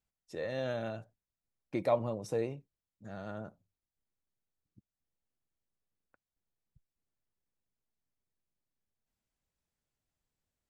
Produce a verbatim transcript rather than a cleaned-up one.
sẽ ờ, kỳ công hơn một xí. Đó.